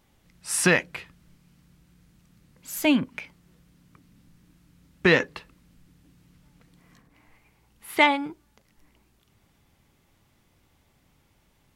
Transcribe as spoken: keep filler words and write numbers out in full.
Sick. Sink. Bit. 三